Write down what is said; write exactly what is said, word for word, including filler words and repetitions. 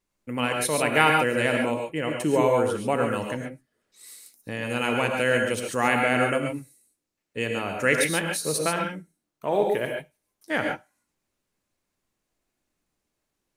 And when I, so when I got there, they had about, you know, two hours of buttermilking. And then I went there and just dry battered them in uh, Drake's mix this time. Oh, okay. Yeah.